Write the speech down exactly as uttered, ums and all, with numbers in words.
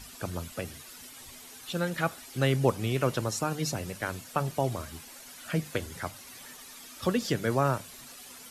กำลังเป็นฉะนั้นครับในบทนี้เราจะมาสร้างนิสัยในการตั้งเป้าหมายให้เป็นครับเขาได้เขียนไว้ว่า